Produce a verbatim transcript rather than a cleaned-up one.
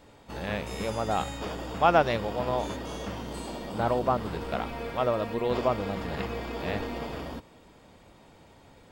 ね、いやまだまだね、ここのナローバンドですから、まだまだブロードバンドなんじゃないね。